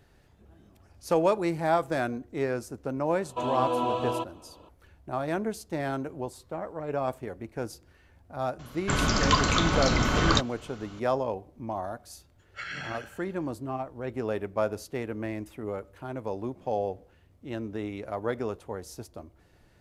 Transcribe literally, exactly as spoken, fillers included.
So what we have then is that the noise drops with distance. Now I understand, we'll start right off here because uh, these magnitudes out in Freedom, which are the yellow marks, uh, Freedom was not regulated by the state of Maine through a kind of a loophole in the uh, regulatory system.